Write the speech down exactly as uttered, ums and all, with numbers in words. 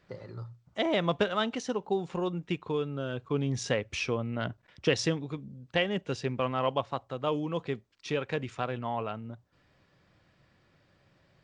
Bello. Eh, ma, per, ma anche se lo confronti con, con Inception, cioè sem- Tenet sembra una roba fatta da uno che cerca di fare Nolan.